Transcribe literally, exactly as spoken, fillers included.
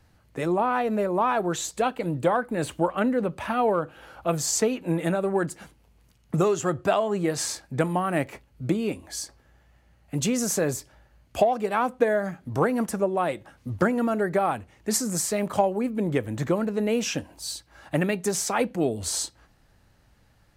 They lie and they lie. We're stuck in darkness. We're under the power of Satan. In other words, those rebellious, demonic beings. And Jesus says, Paul, get out there, bring them to the light, bring them under God. This is the same call we've been given, to go into the nations and to make disciples.